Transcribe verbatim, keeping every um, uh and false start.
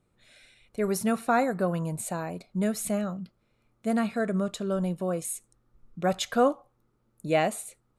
There was no fire going inside, no sound. Then I heard a Motolone voice. Brachko? Yes.